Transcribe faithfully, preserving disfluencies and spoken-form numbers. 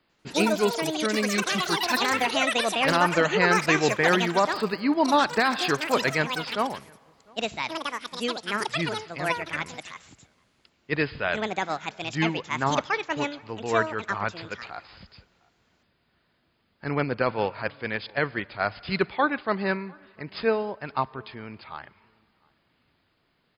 Angels concerning you to protect you, and on their hands they will bear you up so that you will not dash your foot against a stone. It is said, do not put the Lord your God to the test. It is said, and when the devil had finished every test, he departed from him the Lord your God to the test. And when the devil had finished every test, he departed from him until an opportune time.